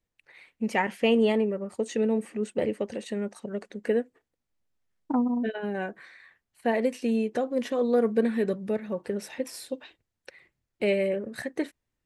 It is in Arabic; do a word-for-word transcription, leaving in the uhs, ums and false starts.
انتي عارفاني يعني ما باخدش منهم فلوس بقالي فترة عشان انا اتخرجت وكده. اه. ف... فقالت لي طب ان شاء الله ربنا هيدبرها وكده. صحيت الصبح، آه خدت